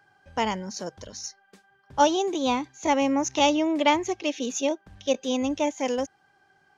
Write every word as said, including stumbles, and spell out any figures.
para nosotros. Hoy en día sabemos que hay un gran sacrificio que tienen que hacer los